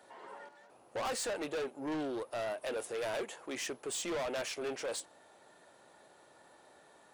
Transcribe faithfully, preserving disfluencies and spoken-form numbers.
Well, I certainly don't rule uh, anything out. We should pursue our national interest